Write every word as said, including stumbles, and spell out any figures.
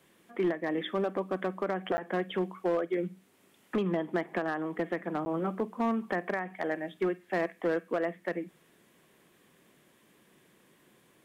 illegális honlapokat, akkor azt láthatjuk, hogy mindent megtalálunk ezeken a honlapokon, tehát rákellenes gyógyszertől, koleszterin